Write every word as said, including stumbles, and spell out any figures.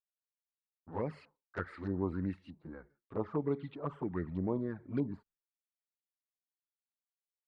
Вас, как своего заместителя, прошу обратить особое внимание на